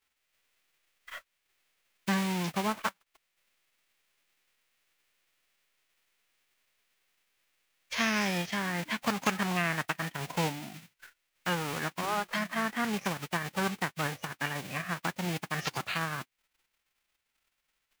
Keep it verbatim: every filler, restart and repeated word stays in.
อืม เพราะว่า พ ใช่ ๆ ถ้าคน คนทำงานอะประกันสังคม เออ แล้วก็ถ้า ถ้า ถ้ามีสวัสดิการเพิ่มจากบริษัท อะไรอย่างเงี้ยค่ะ ก็จะมีประกันสุขภาพ